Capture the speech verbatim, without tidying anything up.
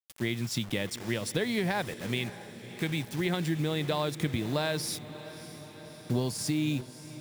free agency gets real. So there you have it. I mean, could be three hundred million dollars, could be less. We'll see